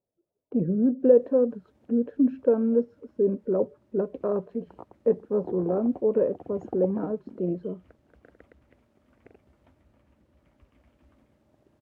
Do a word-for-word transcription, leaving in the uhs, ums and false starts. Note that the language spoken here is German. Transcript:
Die Hüllblätter des Blütenstandes sind laubblattartig, etwa so lang oder etwas länger als dieser.